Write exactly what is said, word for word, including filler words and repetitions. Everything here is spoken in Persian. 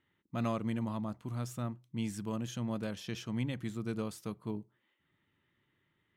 من آرمین محمدپور هستم، میزبان شما در ششمین اپیزود داستاکو.